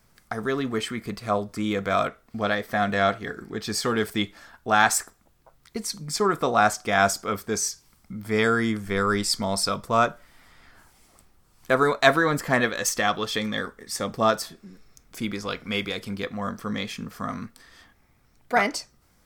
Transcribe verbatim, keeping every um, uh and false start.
I really wish we could tell Dee about what I found out here, which is sort of the last, it's sort of the last gasp of this very, very small subplot. Every, everyone's kind of establishing their subplots. Phoebe's like, maybe I can get more information from... Brent.